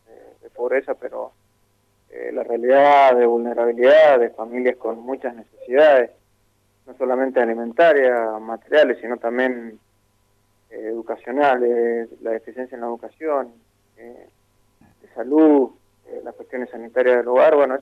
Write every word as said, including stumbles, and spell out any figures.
eh, de pobreza, pero eh, la realidad de vulnerabilidad de familias con muchas necesidades, no solamente alimentarias, materiales, sino también eh, educacionales, la deficiencia en la educación, eh, de salud, eh, las cuestiones sanitarias del hogar. Bueno,